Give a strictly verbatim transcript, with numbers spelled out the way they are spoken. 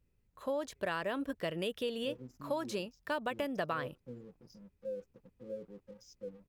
खोज प्रारंभ करने के लिए खोजें का बटन दबाएं।